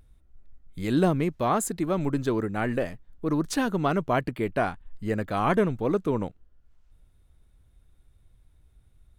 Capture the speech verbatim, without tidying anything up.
எல்லாமே பாசிட்டிவா முடிஞ்ச ஒரு நாள்ல ஒரு உற்சாகமான பாட்டு கேட்டா எனக்கு ஆடணும் போல தோணும்.